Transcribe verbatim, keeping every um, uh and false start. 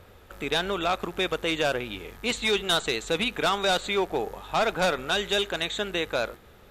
तिरानवे लाख रुपए बताई जा रही है। इस योजना से सभी ग्रामवासियों को हर घर नल जल कनेक्शन देकर